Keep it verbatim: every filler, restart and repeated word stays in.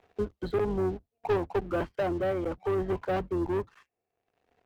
zo mu bwoko bwa sandali yakoze kandi ngo